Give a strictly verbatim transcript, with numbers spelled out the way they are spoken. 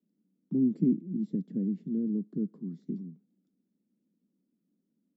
Mooncake is a traditional local cuisine.